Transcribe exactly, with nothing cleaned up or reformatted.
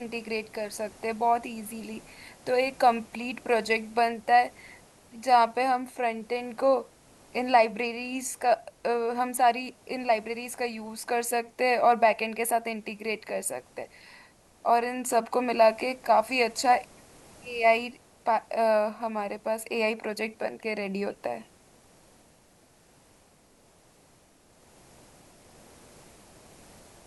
Integrate कर सकते हैं बहुत इजीली। तो एक कंप्लीट प्रोजेक्ट बनता है जहाँ पे हम फ्रंट एंड को इन लाइब्रेरीज़ का uh, हम सारी इन लाइब्रेरीज़ का यूज़ कर सकते हैं और बैक एंड के साथ इंटीग्रेट कर सकते हैं, और इन सबको मिला के काफ़ी अच्छा एआई पा, uh, हमारे पास एआई प्रोजेक्ट बन के रेडी होता है।